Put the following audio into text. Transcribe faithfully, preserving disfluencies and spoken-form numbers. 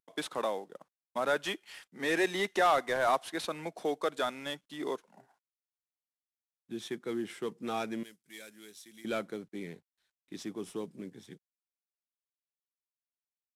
वापिस खड़ा हो गया। महाराज जी मेरे लिए क्या आ गया है, आपके सन्मुख होकर जानने की। और जैसे कभी स्वप्न आदि में प्रिया जो ऐसी लीला करती है, किसी को स्वप्न किसी